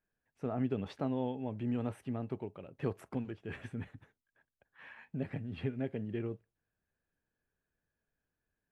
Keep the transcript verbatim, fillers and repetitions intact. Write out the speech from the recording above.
その網戸の下の、まあ、微妙な隙間のところから手を突っ込んできてですね、中に入れろ、中に入れろ。